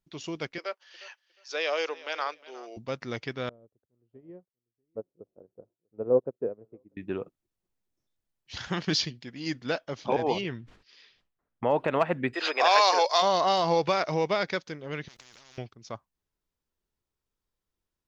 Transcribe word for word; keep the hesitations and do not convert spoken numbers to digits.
عنده سودا كده زي ايرون مان، عنده بدله كده تكنولوجيه. بس بس عرفتها، ده اللي هو كابتن امريكا الجديد دلوقتي. مش الجديد، لا في هو القديم. ما هو كان واحد بيطير بجناحات اه هو كده. اه اه هو بقى هو بقى كابتن امريكا، ممكن صح.